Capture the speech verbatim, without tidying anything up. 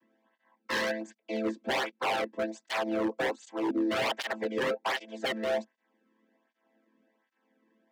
And he was played by Prince Daniel of Sweden. Now I've had a video by his own